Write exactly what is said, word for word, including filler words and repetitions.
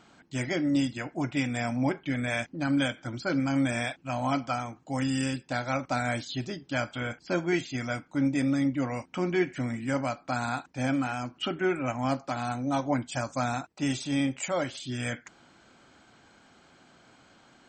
예금니제 우리네 못주네 냠네 덤선낭네 라와당 고예 자갈당 시디자도 서구시라 군디는 주로 통도중 여봤다 대나 수두라와당 나곤차자 대신 초시